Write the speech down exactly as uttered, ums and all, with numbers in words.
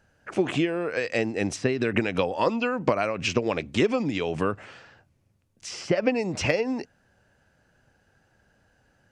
here and, and say they're going to go under, but I don't just don't want to give them the over. Seven and ten.